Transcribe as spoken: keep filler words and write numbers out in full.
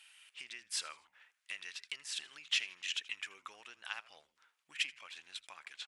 He did so, and it instantly changed into a golden apple, which he put in his pocket.